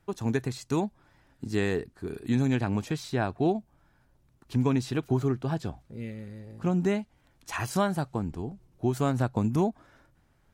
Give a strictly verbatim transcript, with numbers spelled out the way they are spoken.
정대택 씨도 이제 그 윤석열 장모 최 씨하고 김건희 씨를 고소를 또 하죠. 예. 그런데 자수한 사건도 고소한 사건도